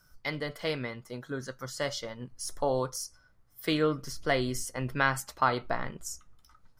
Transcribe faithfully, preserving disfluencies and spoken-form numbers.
Entertainment includes a procession, sports, field displays and massed pipe bands.